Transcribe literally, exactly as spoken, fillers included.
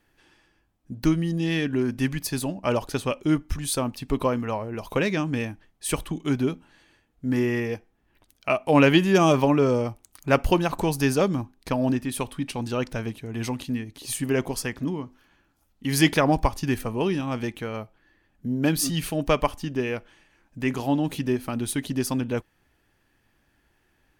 dominer le début de saison, alors que ce soit eux plus un petit peu quand même leurs leur collègues, hein, mais surtout eux deux. Mais ah, on l'avait dit hein, avant le, la première course des hommes, quand on était sur Twitch en direct avec les gens qui, qui suivaient la course avec nous, ils faisaient clairement partie des favoris, hein, avec, euh, même s'ils ne font pas partie des, des grands noms qui dé, de ceux qui descendaient de la